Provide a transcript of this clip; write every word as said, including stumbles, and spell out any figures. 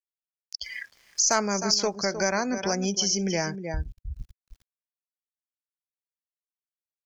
Самая высокая гора на планете Земля.